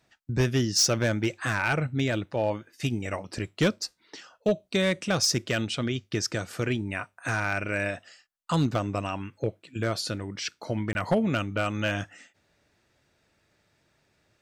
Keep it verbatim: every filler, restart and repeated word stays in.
bevisa vem vi är med hjälp av fingeravtrycket. Och eh, klassikern som vi icke ska förringa är eh, användarnamn och lösenordskombinationen. Den eh,